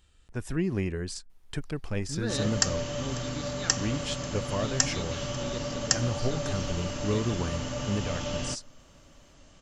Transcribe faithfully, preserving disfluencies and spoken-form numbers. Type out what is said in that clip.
The three leaders took their places in the boat, reached the farther shore, and the whole company rowed away in the darkness.